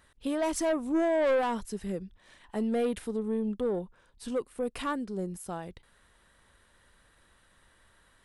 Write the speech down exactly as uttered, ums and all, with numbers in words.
He let a roar out of him and made for the room door to look for a candle inside.